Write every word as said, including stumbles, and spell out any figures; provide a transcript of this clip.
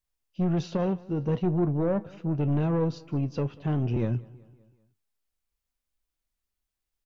He resolved that he would walk through the narrow streets of Tangier.